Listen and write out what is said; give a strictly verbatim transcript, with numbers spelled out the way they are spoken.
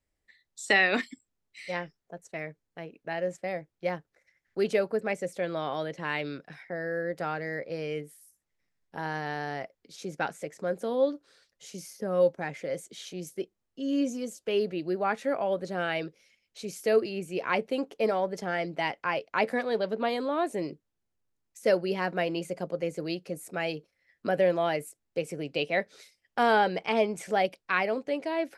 So yeah, that's fair. Like that is fair. Yeah. We joke with my sister-in-law all the time. Her daughter is, uh, she's about six months old. She's so precious. She's the easiest baby. We watch her all the time. She's so easy. I think in all the time that I, I currently live with my in-laws, and so we have my niece a couple days a week because my mother-in-law is basically daycare. Um, and like, I don't think I've